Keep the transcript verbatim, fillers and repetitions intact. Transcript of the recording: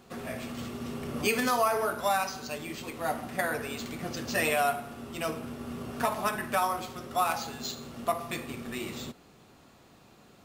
Even though I wear glasses, I usually grab a pair of these because it's a, uh, you know, a couple hundred dollars for the glasses, buck fifty for these.